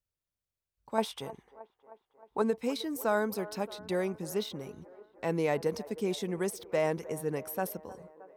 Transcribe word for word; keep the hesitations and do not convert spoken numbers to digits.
Question: when the patient's arms are tucked during positioning and the identification wristband is inaccessible,